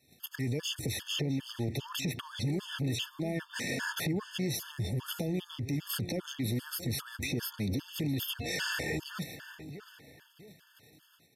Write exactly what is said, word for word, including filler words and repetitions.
Передача социального творчества начиная сегодня есть остальные так известны с общественной деятельностью.